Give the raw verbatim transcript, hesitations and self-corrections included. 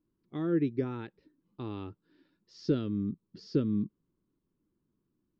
already got uh, some some